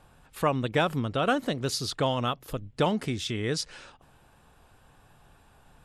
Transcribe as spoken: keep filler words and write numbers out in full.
from the government. I don't think this has gone up for donkey's years.